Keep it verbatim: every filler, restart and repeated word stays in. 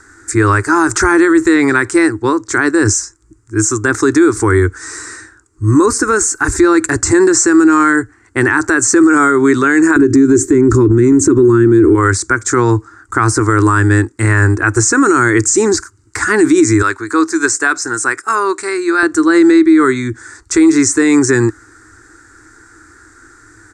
feel like, oh, I've tried everything and I can't, well, try this. This will definitely do it for you. Most of us, I feel like, attend a seminar, and at that seminar, we learn how to do this thing called main subalignment or spectral crossover alignment. And at the seminar, it seems kind of easy. Like we go through the steps and it's like, oh, okay, you add delay maybe, or you change these things. And